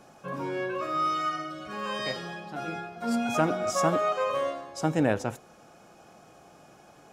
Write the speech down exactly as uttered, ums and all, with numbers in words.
Okay, something, some, some, something else. After